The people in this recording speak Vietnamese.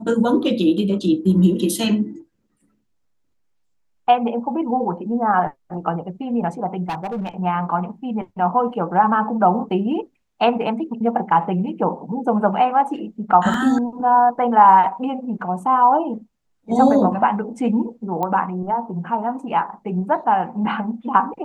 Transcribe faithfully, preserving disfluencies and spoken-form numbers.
tư vấn cho chị đi để chị tìm hiểu chị xem. Em thì em không biết gu của chị như nào, có những cái phim thì nó chỉ là tình cảm gia đình nhẹ nhàng, có những phim thì nó hơi kiểu drama cung đấu một tí. Em thì em thích những nhân vật cá tính ấy, kiểu cũng giống giống em á chị. Thì có cái À, phim uh, tên là Điên thì có sao ấy, thì trong đấy có ồ, cái bạn nữ chính, rồi bạn ấy uh, tính hay lắm chị ạ, tính rất là đáng đáng